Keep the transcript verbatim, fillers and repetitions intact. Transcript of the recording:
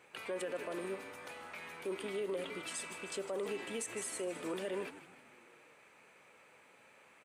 कितना ज़्यादा पानी हो, क्योंकि ये नहर पीछे से पीछे पानी देती है, इसके से दो नहरें